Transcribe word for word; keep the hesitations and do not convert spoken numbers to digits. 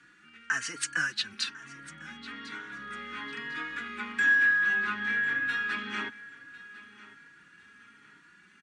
As it's urgent. As it's urgent.